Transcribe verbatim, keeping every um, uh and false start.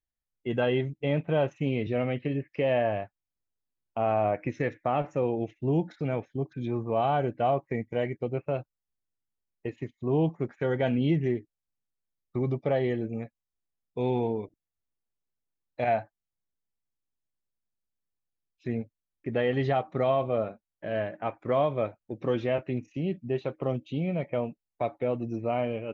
E daí entra assim, geralmente eles querem ah, que você faça o, o fluxo, né? O fluxo de usuário e tal, que você entregue todo essa, esse fluxo, que você organize tudo para eles, né? O, é, sim. Que daí ele já aprova, é, aprova o projeto em si, deixa prontinho, né? Que é um papel do designer